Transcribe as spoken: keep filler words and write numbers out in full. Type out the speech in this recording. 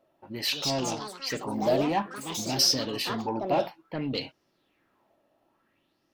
L'escola secundària va ser desenvolupat també.